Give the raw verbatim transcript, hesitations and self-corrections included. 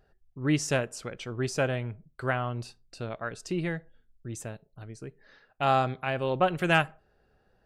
reset switch, or resetting ground to R S T here. Reset, obviously. Um, I have a little button for that.